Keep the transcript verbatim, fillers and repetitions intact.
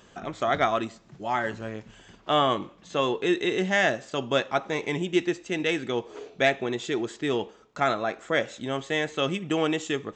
I'm sorry, I got all these wires right here. Um, so it, it, it has. So, but I think, and he did this ten days ago, back when the shit was still kind of like fresh. You know what I'm saying? So he doing this shit for